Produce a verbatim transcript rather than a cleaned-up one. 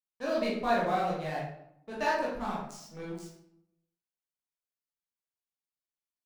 It'll be quite a while yet, but that's a promise, Moose.